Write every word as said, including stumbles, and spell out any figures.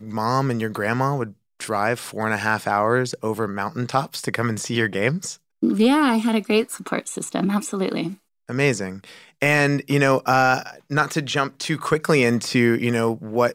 mom and your grandma would drive four and a half hours over mountaintops to come and see your games? Yeah, I had a great support system. Absolutely. Amazing. And, you know, uh, not to jump too quickly into, you know, what